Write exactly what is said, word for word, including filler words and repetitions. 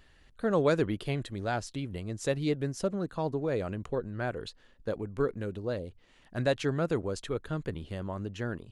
Colonel Weatherby came to me last evening and said he had been suddenly called away on important matters that would brook no delay, and that your mother was to accompany him on the journey.